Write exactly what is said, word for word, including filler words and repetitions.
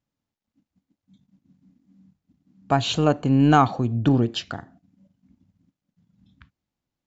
пошла ты нахуй дурочка